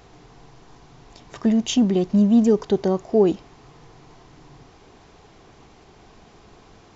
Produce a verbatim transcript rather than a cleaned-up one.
Включи, блядь, не видел, кто такой.